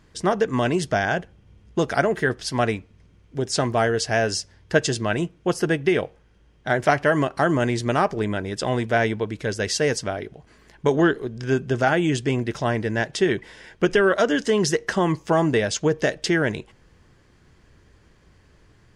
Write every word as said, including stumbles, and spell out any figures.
It's not that money's bad. Look, I don't care if somebody with some virus has touches money. What's the big deal? In fact, our our money's monopoly money. It's only valuable because they say it's valuable. But we're the, the value is being declined in that too. But there are other things that come from this with that tyranny.